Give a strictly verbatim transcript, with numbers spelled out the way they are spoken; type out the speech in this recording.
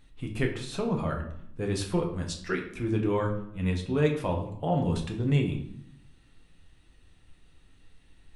He kicked so hard that his foot went straight through the door and his leg followed almost to the knee.